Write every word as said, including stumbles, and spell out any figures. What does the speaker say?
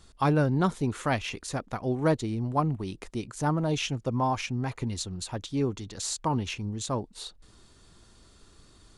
I learned nothing fresh except that already in one week the examination of the Martian mechanisms had yielded astonishing results.